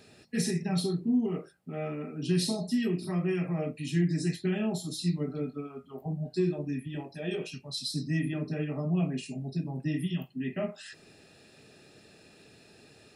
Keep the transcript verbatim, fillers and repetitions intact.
Et c'est que d'un seul coup, euh, j'ai senti au travers, euh, puis j'ai eu des expériences aussi moi, de, de, de remonter dans des vies antérieures. Je ne sais pas si c'est des vies antérieures à moi, mais je suis remonté dans des vies en tous les cas.